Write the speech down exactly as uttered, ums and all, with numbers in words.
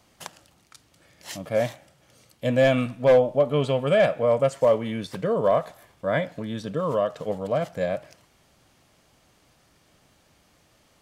Okay, and then, well, what goes over that? Well, that's why we use the Durarock, right? We use the Durarock to overlap that.